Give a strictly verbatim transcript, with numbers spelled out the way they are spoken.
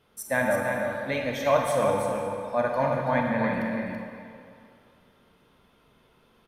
stand out, playing a short solo or a counterpoint melody.